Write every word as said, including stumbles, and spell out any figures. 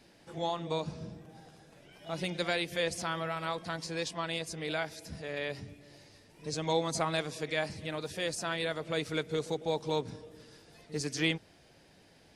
Won, but I think the very first time I ran out, thanks to this man here to my left, uh, is a moment I'll never forget. You know, the first time you ever play for Liverpool Football Club is a dream.